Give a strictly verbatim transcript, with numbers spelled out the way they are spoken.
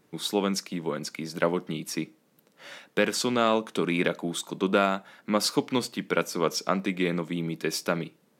slovenskí vojenskí zdravotníci. Personál, ktorý Rakúsko dodá, má schopnosti pracovať s antigénovými testami.